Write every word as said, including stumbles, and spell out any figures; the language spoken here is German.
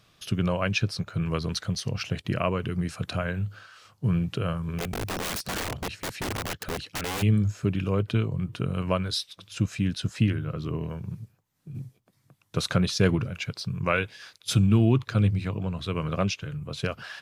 du genau einschätzen können, weil sonst kannst du auch schlecht die Arbeit irgendwie verteilen. Und ähm, du weißt einfach nicht, wie viel Arbeit kann ich annehmen für die Leute und äh, wann ist zu viel zu viel. Also das kann ich sehr gut einschätzen, weil zur Not kann ich mich auch immer noch selber mit ranstellen, was ja